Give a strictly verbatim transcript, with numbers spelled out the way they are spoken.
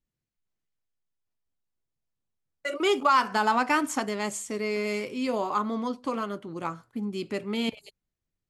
Per me, guarda, la vacanza deve essere... Io amo molto la natura, quindi per me